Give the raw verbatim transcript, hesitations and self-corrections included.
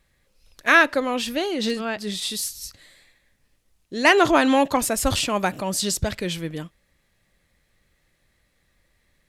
Ah, comment je vais? Je, ouais. je, je... Là, normalement, quand ça sort, je suis en vacances. J'espère que je vais bien.